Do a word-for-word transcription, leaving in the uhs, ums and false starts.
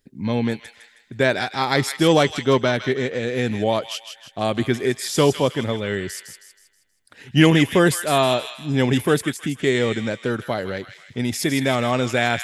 moment that I, I still like to go back and, and watch uh, because it's so fucking hilarious. You know, when he first, uh, you know, when he first gets T K O'd in that third fight, right? And he's sitting down on his ass